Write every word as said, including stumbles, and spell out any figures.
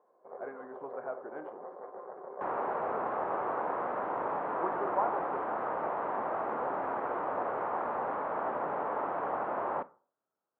I didn't know you were supposed to have credentials. Where'd you go to Bible school?